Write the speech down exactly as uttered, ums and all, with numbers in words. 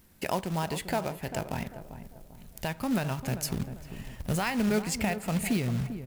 automatisch Körperfett dabei. Da kommen wir noch dazu. Das ist eine Möglichkeit von vielen.